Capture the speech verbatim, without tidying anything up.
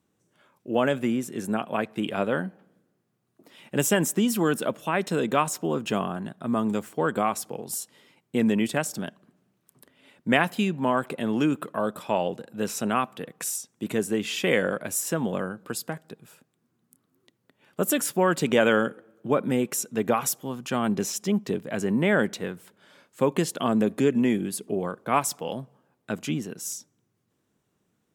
One of these is not like the other. In a sense, these words apply to the Gospel of John among the four Gospels in the New Testament. Matthew, Mark, and Luke are called the synoptics because they share a similar perspective. Let's explore together what makes the Gospel of John distinctive as a narrative focused on the good news or gospel of Jesus.